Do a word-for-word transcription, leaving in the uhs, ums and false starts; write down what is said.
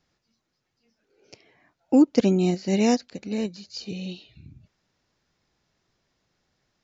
утренняя зарядка для детей